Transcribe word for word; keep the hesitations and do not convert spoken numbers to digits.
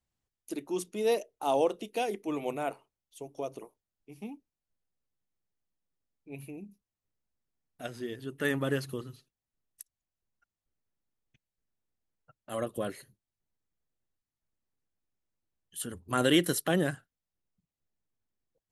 Tricúspide, aórtica y pulmonar. Son cuatro. Ujú, ujú. Así es, yo también varias cosas. ¿Ahora cuál? Sur- Madrid, España.